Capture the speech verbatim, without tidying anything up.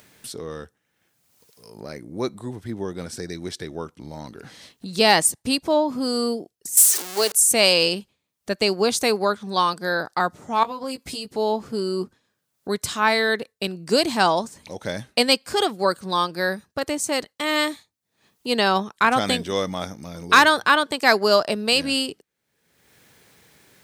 or like what group of people are going to say they wish they worked longer? Yes. People who would say that they wish they worked longer are probably people who retired in good health. Okay. And they could have worked longer, but they said, eh, you know, I don't think to enjoy my, my I don't I don't think I will. And maybe yeah.